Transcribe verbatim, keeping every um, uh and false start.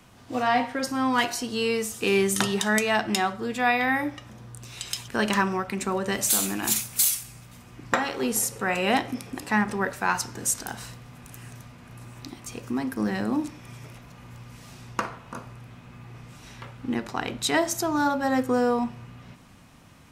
What I personally like to use is the Hurry Up Nail Glue Dryer. I feel like I have more control with it, so I'm gonna lightly spray it. I kind of have to work fast with this stuff. I take my glue and apply just a little bit of glue.